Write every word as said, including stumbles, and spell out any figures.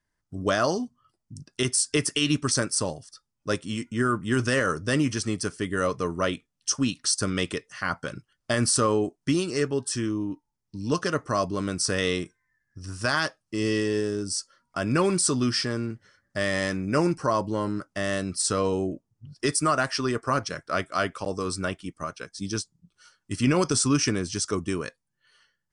well, it's it's eighty percent solved. Like you, you're you're there. Then you just need to figure out the right tweaks to make it happen. And so being able to look at a problem and say, that is a known solution and known problem, and so it's not actually a project. I, I call those Nike projects. You just, if you know what the solution is, just go do it.